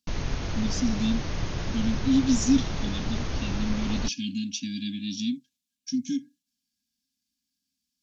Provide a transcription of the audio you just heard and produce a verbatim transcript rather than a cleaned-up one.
nasıl diyeyim, böyle iyi bir zırh alırdım. Kendimi böyle dışarıdan çevirebileceğim. Çünkü